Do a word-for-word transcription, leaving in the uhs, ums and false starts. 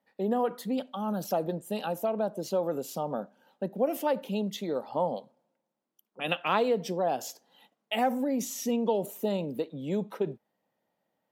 And you know what? To be honest, I've been think- I thought about this over the summer. Like, what if I came to your home and I addressed every single thing that you could